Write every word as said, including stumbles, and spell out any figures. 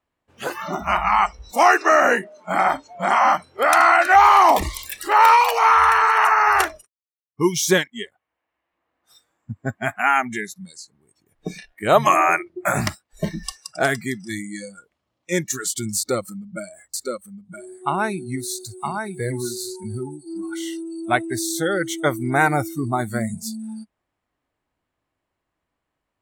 Find me! Uh, uh, uh, no! Coward! Who sent you? I'm just messing with you. Come on. I keep the uh, interesting stuff in the bag. Stuff in the bag. I used to think I there was no rush, like the surge of mana through my veins.